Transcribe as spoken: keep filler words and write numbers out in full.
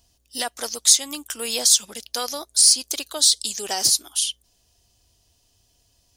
La producción incluía sobre todo cítricos y duraznos.